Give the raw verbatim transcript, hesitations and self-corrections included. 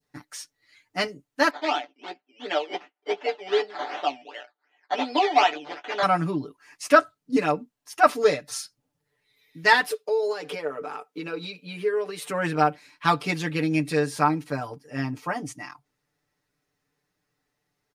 tax. And that's fine. It, you know, it, it just lives somewhere. I mean, Moonlighting just came out on Hulu. Stuff, you know, stuff lives. That's all I care about. You know, you, you hear all these stories about how kids are getting into Seinfeld and Friends now.